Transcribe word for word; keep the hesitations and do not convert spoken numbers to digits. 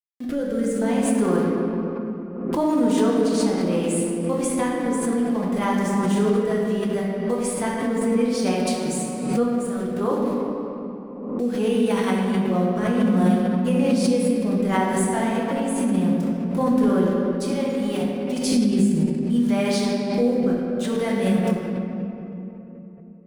Produz mais dor. Como no jogo de xadrez, obstáculos são encontrados no jogo da vida, obstáculos energéticos. Vamos ao jogo? O rei e a rainha igual pai e mãe, energias encontradas para reconhecimento, controle, tirania, vitimismo, inveja, culpa, julgamento.